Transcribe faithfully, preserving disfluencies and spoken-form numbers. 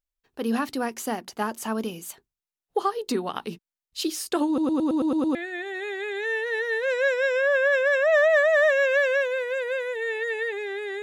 But you have to accept that's how it is. Why do I? She stole...